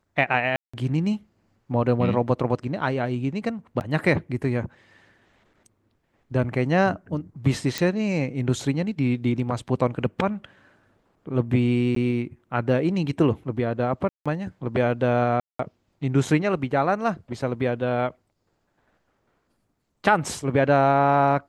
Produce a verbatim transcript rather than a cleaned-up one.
A I gini nih, model-model hmm. robot-robot gini, A I gini kan banyak ya gitu ya. Dan kayaknya un- bisnisnya nih, industrinya nih di di lima sepuluh tahun ke depan lebih ada ini gitu loh, lebih ada apa namanya? Lebih ada industrinya lebih jalan lah, bisa lebih ada chance, lebih ada